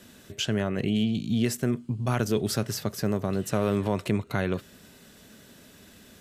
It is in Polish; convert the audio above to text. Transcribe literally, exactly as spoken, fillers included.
przemiany i, i jestem bardzo usatysfakcjonowany całym wątkiem Kylo.